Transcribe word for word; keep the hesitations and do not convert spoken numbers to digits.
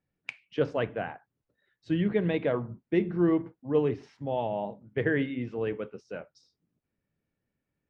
just like that. So you can make a big group really small very easily with the Sims.